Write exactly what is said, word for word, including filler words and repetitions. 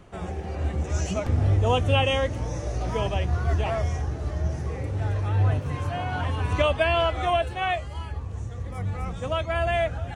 Good luck tonight, Eric. I'm going, buddy. Good job. Let's go, Bell. I'm going tonight. Good luck, Riley.